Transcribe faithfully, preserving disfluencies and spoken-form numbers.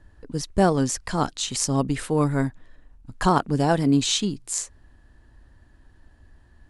It was Bella's cot she saw before her, a cot without any sheets.